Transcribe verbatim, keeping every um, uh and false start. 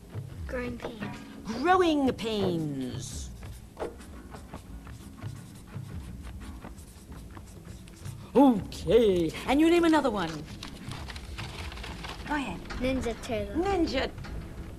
Growing pains. Growing pains. Okay, and you name another one. Go ahead. Ninja Turtle. Ninja